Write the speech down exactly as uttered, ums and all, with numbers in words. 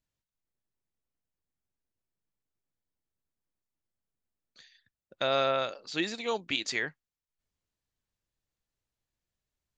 Uh, so he's gonna go B tier.